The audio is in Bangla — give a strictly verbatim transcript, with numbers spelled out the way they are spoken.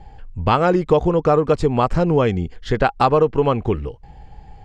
বাঙালি কখনো কারোর কাছে মাথা নুয়ায়নি সেটা আবারও প্রমাণ করল